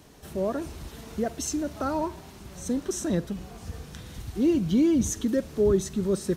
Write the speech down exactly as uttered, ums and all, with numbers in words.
fora e a piscina tá, ó, cem por cento. E diz que depois que você